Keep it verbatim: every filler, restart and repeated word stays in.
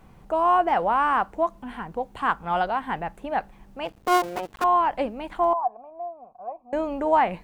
ก็แบบว่าพวกอาหารพวกผักเนาะแล้วก็อาหารแบบที่แบบไม่ต้มไม่ทอดเอ้ยไม่ทอดไม่นึ่งเอ้ยนึ่งด้วย